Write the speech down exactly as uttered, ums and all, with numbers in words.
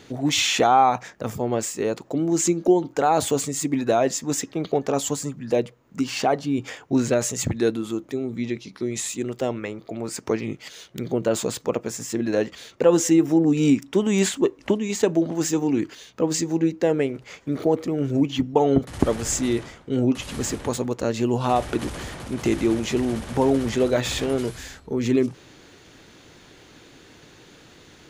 rushar da forma certa, como você encontrar a sua sensibilidade. Se você quer encontrar a sua sensibilidade, deixar de usar a sensibilidade dos outros, tem um vídeo aqui que eu ensino também como você pode encontrar a sua própria sensibilidade para você evoluir. Tudo isso, tudo isso é bom para você evoluir. Para você evoluir também, encontre um H U D bom para você, um H U D que você possa botar gelo rápido, entendeu? Um gelo bom, um gelo agachando, ou gelo